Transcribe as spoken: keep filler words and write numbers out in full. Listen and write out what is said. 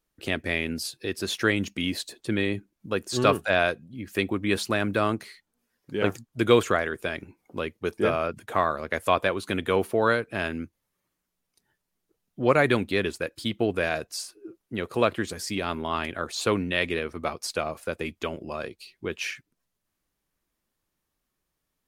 campaigns. It's a strange beast to me. Like stuff mm. that you think would be a slam dunk, yeah. like the Ghost Rider thing, like with yeah. uh, the car. Like I thought that was going to go for it, and what I don't get is that people that, you know, collectors I see online are so negative about stuff that they don't like, which